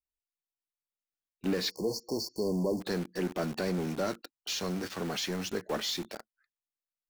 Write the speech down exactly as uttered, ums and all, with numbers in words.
Les crestes que envolten el pantà inundat són de formacions de quarsita.